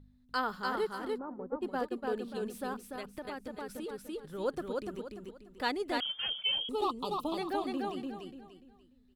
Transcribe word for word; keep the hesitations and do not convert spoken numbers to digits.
ఆహా సినిమా మొదటి భాగంలోని హింస, రక్తపాతం చూసి రోత పుట్టింది. కానీ దాని అద్భుతంగా ఉండింది.